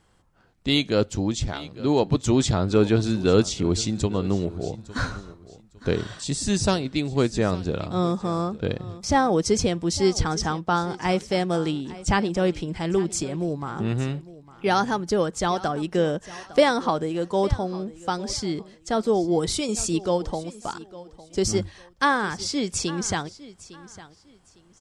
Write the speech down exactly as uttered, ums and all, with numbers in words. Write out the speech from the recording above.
第一个筑墙，如果不筑墙之后，就是惹起我心中的怒火。对，其实事实上一定会这样子啦。嗯哼，对。像我之前不是常常帮 iFamily 家庭教育平台录节目嘛，嗯哼，然后他们就有教导一个非常好的一个沟通方式，叫做我讯息沟通法，就是啊，事情想。